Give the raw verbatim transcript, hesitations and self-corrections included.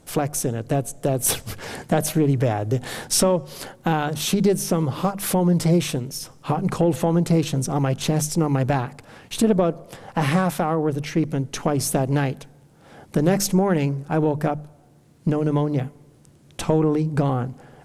flex in it. That's that's that's really bad. So uh, she did some hot fomentations, hot and cold fomentations on my chest and on my back. She did about a half hour worth of treatment twice that night. The next morning, I woke up, no pneumonia, totally gone.